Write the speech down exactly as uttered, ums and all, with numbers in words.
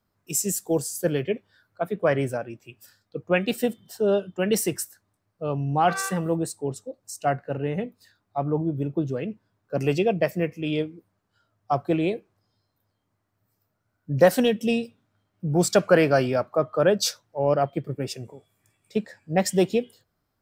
इसी कोर्स से रिलेटेड काफ़ी क्वेरीज आ रही थी। तो ट्वेंटी फिफ्थ ट्वेंटी सिक्स्थ मार्च से हम लोग इस कोर्स को स्टार्ट कर रहे हैं। आप लोग भी बिल्कुल ज्वाइन कर लीजिएगा। डेफिनेटली ये आपके लिए डेफिनेटली बूस्टअप करेगा ये आपका करेज और आपकी प्रिपरेशन को। ठीक, नेक्स्ट देखिए